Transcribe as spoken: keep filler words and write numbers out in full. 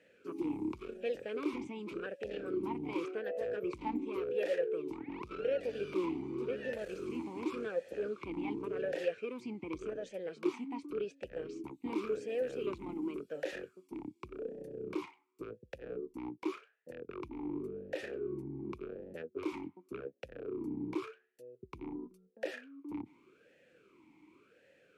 El canal de Saint Martin y Montmartre están a poca distancia a pie del hotel. Republic, décimo distrito, es una opción genial para los viajeros interesados en las visitas turísticas, los museos y los monumentos.